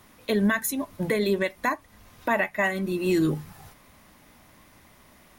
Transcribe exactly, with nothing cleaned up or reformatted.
el máximo de libertad para cada individuo.